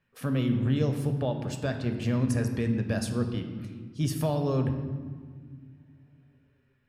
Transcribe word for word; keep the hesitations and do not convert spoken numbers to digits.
From a real football perspective, Jones has been the best rookie. He's followed